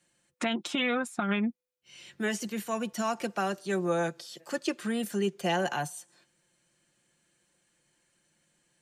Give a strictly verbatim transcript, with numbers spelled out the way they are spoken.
Thank you, Sorin. Mercy, before we talk about your work, could you briefly tell us